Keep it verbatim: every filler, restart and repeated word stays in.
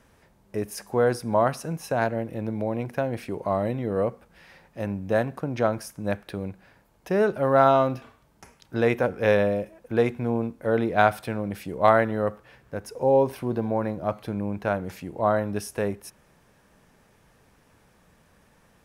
It squares Mars and Saturn in the morning time if you are in Europe, and then conjuncts Neptune till around late, uh, late noon, early afternoon if you are in Europe. That's all through the morning up to noontime if you are in the States.